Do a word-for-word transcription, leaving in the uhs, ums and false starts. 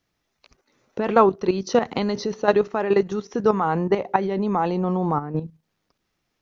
Per l'autrice è necessario fare le giuste domande agli animali non umani.